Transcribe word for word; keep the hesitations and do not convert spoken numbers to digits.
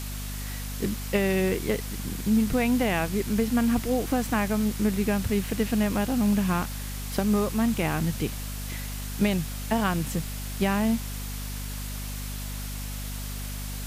Øh, jeg, min pointe er, hvis man har brug for at snakke om Melodi Grand Prix, for det fornemmer jeg, at der er nogen, der har, så må man gerne det. Men, Arantxa, jeg